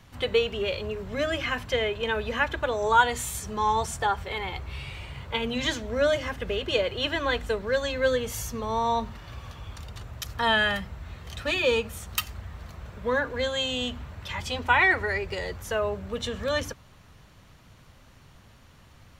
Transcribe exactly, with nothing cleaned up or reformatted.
to baby it, and you really have to, you know, you have to put a lot of small stuff in it, and you just really have to baby it. Even like the really, really small uh, twigs weren't really catching fire very good, so which was really